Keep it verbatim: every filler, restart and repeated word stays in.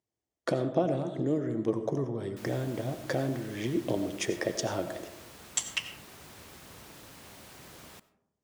Kampala n'orurembo rukuru rwa Uganda kandi ruri omu kicweka ky'ahagati.